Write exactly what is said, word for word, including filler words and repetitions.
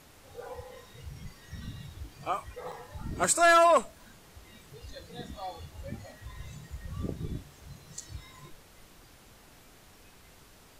А, а что я...